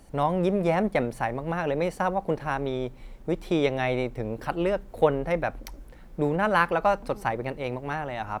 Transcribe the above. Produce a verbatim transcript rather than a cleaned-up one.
น้องยิ้มแย้มแจ่มใสมากๆเลยไม่ทราบว่าคุณทามีวิธียังไงถึงคัดเลือกคนให้แบบดูน่ารักแล้วก็สดใสเป็นกันเองมากๆเลยครับ